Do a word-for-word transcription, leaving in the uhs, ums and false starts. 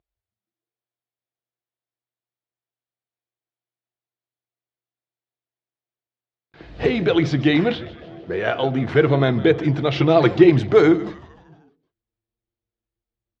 Hey Belgische gamer, ben jij al die ver van mijn bed internationale games beu?